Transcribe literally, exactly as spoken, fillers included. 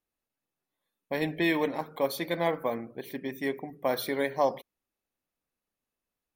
Mae hi'n byw yn agos i Gaernarfon, felly bydd hi o gwmpas i roi help llygad.